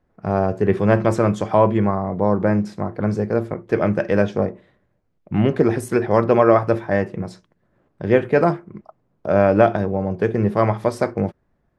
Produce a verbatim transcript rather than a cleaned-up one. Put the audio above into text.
آه تليفونات مثلا صحابي مع باور بانكس مع كلام زي كده، فبتبقى متقلة شوية. ممكن لاحظت الحوار ده مرة واحدة في حياتي مثلا. غير كده آه لا، هو منطقي ان فيها محفظتك